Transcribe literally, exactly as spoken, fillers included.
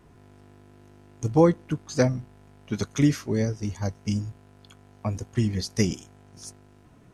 The boy took them to the cliff where they had been on the previous day.